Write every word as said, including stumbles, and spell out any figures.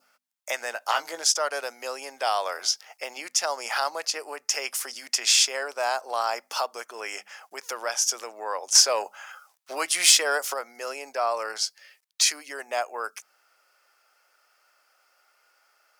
and then I'm going to start at a million dollars, and you tell me how much it would take for you to share that lie publicly with the rest of the world. So would you share it for a million dollars to your network?